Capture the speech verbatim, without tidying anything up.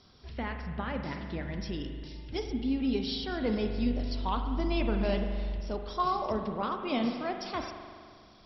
Fax buyback guarantee. This beauty is sure to make you the talk of the neighborhood, so call or drop in for a test